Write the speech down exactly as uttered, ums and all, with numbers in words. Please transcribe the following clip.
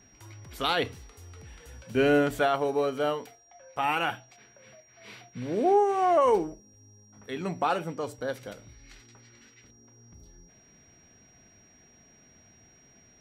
Sai. Dança, robozão. Para. Uou. Ele não para de juntar os pés, cara.